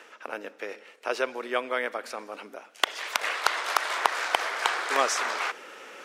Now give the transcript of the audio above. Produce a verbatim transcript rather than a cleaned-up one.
하나님 앞에 다시 한번 우리 영광의 박수 한번 합니다. 고맙습니다.